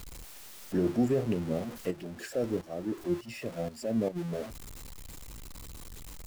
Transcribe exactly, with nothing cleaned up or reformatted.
Le Gouvernement est donc favorable aux différents amendements.